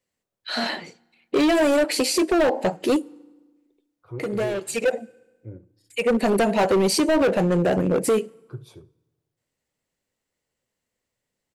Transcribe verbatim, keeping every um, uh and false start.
하, 일 년에 일억씩 십오억 받기? 강, 근데 뭐, 지금, 응. 지금 당장 받으면 십억을 받는다는 거지? 그치.